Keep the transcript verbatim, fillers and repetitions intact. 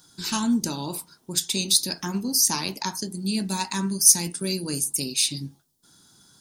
Hahndorf was changed to Ambleside after the nearby Ambleside railway station.